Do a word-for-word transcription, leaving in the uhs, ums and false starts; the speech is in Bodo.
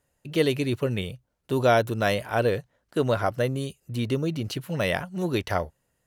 गेलेगिरिफोरनि दुगा-दुनाय आरो गोमोहाबनायनि दिदोमै दिन्थिफुंनाया मुगैथाव!